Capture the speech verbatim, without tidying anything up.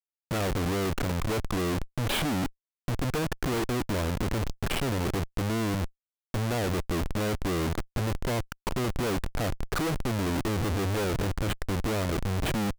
Now the road comes westward, and she, with the dark gray outlines against the shimmer of the moon, and now the face northward, and the soft, cold light passed caressingly over her head and touched her brow and cheek.